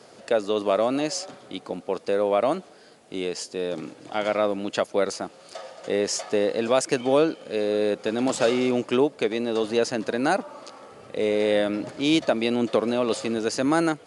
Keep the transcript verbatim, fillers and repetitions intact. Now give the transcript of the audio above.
Dos varones y con portero varón, y este, ha agarrado mucha fuerza. Este, el básquetbol, eh, tenemos ahí un club que viene dos días a entrenar eh, y también un torneo los fines de semana.